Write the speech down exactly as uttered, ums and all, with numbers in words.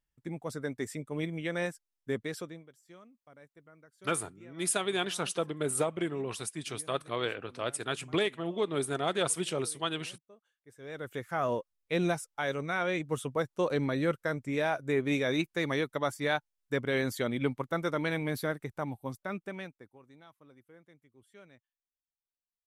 sedamdeset cinco mil millones de pesos de inversión para este plan de acción. Ne znam, nisam vidio ništa što bi me zabrinulo što se tiče ostatka ove rotacije. Znači, Blake me ugodno iznenadio, a svičali su manje više. Que se ve reflejado en las aeronaves y, por supuesto, en mayor cantidad de brigadistas y mayor capacidad de prevención. Y lo importante también es mencionar que estamos constantemente coordinados con las diferentes instituciones